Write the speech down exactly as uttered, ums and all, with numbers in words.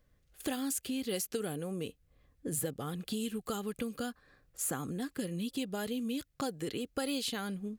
France کے ریستورانوں میں زبان کی رکاوٹوں کا سامنا کرنے کے بارے میں قدرے پریشان ہوں۔